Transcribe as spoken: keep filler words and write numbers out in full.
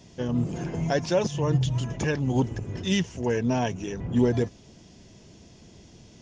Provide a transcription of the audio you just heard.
Um, I just want to tell Mut, if we're not again, you were the